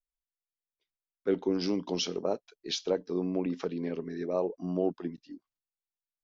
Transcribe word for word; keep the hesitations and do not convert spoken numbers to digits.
Pel conjunt conservat, es tracta d'un molí fariner medieval molt primitiu.